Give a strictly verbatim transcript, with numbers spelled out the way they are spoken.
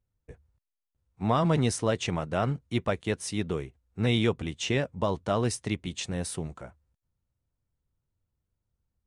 Мама несла чемодан и пакет с едой, на ее плече болталась тряпичная сумка.